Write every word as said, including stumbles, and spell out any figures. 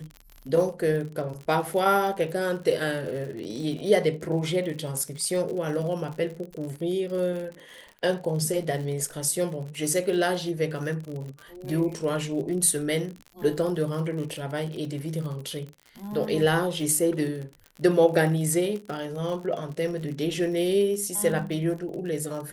Donc, euh, quand parfois, quelqu'un, euh, il y a des projets de transcription ou alors on m'appelle pour couvrir euh, un conseil d'administration. Bon, je sais que là, j'y vais quand même pour deux ou trois jours, une semaine, le temps de rendre le travail et de vite rentrer. Donc, et là, j'essaie de, de m'organiser, par exemple, en termes de déjeuner, si c'est la période où les enfants